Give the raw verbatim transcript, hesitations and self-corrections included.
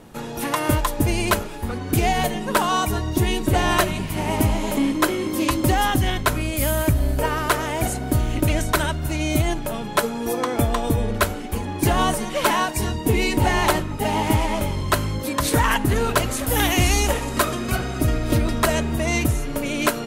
Happy, forgetting all the dreams that he had. He doesn't realize it's not the end of the world. It doesn't have to be that bad. He tried to explain.